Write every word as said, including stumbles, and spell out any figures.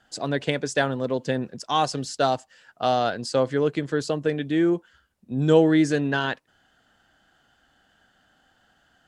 on their campus down in Littleton. It's awesome stuff. Uh, and so if you're looking for something to do, no reason not